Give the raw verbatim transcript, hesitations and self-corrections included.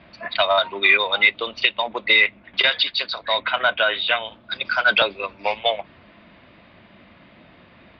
자가 누구요 아니 돈세 돈부터 자치 쳐서 카나다 장 아니 카나다 그 뭐뭐